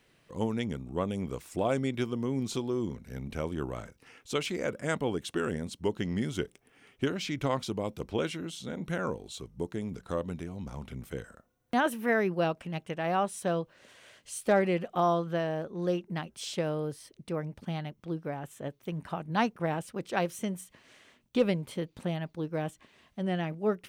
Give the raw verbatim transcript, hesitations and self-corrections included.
owning and running the Fly Me to the Moon Saloon in Telluride, so she had ample experience booking music. Here she talks about the pleasures and perils of booking the Carbondale Mountain Fair. I was very well connected. I also started all the late night shows during Planet Bluegrass, a thing called Nightgrass, which I've since given to Planet Bluegrass. And then I worked